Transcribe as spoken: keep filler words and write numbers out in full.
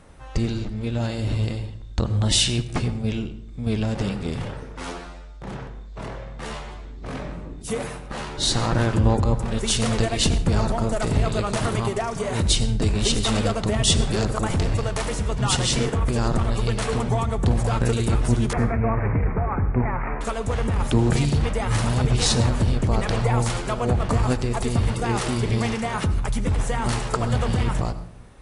दिल मिलाए हैं तो नसीब भी मिल मिला देंगे। सारे लोग अपने जिंदगी से प्यार करते हैं, लेकिन अपनी जिंदगी से ज्यादा तुमसे प्यार करते हैं। तुमसे सिर्फ प्यार नहीं, तुम तुम्हारे लिए पूरी दूरी मैं भी सह नहीं पाता हूँ। वो कह देते हैं देती है, मैं कह नहीं पाता।